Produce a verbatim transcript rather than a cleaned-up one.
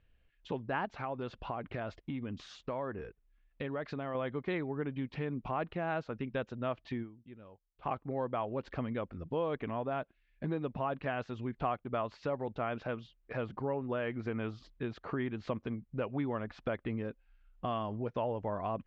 So that's how this podcast even started. And Rex and I were like, okay, we're going to do ten podcasts. I think that's enough to, you know, talk more about what's coming up in the book and all that. And then the podcast, as we've talked about several times, has has grown legs and has, has created something that we weren't expecting it uh, with all of our op-